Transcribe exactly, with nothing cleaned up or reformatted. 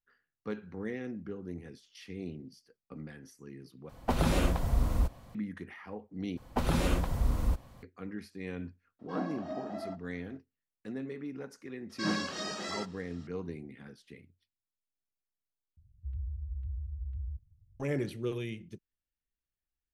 But brand building has changed immensely as well. Maybe you could help me understand, one, the importance of brand, and then maybe let's get into how brand building has changed. Brand is really